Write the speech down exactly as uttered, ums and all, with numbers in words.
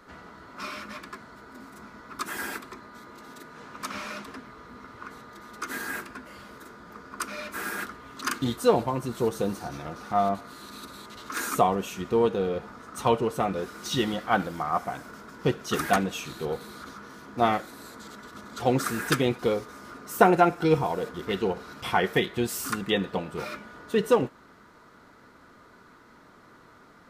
以这种方式做生产呢，它少了许多的操作上的界面按的麻烦，会简单了许多。那同时这边割，上一张割好了，也可以做排废，就是撕边的动作。所以这种